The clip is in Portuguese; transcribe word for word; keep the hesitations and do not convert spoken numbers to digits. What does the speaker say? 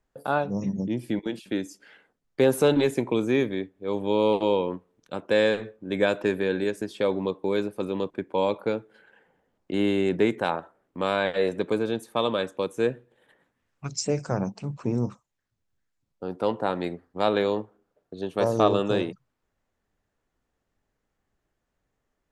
Ah, Uhum. enfim, muito difícil. Pensando nisso, inclusive, eu vou até ligar a T V ali, assistir alguma coisa, fazer uma pipoca e deitar. Mas depois a gente se fala mais, pode ser? Pode ser, cara, tranquilo. Então tá, amigo. Valeu. A gente vai se Valeu, falando cara. aí.